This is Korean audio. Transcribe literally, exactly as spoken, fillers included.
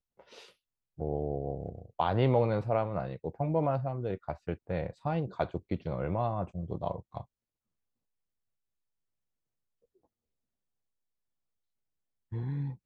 뭐, 많이 먹는 사람은 아니고 평범한 사람들이 갔을 때 사 인 가족 기준 얼마 정도 나올까?